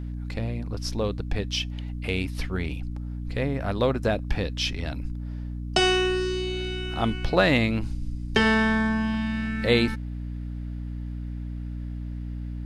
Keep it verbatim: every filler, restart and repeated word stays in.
Okay, let's load the pitch A three. Okay, I loaded that pitch in. I'm playing A